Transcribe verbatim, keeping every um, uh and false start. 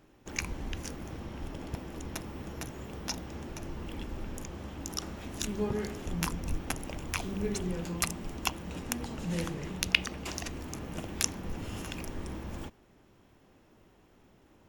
이거를 은근히 위해서 네네.